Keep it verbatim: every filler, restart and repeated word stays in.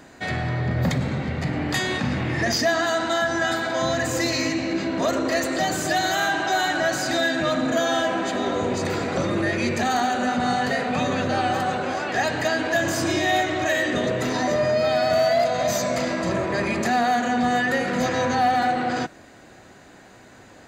La llama la pobrecita, porque esta samba nació en los ranchos, con una guitarra mal empolvada, la cantan siempre los turbanos, con una guitarra mal empolvada.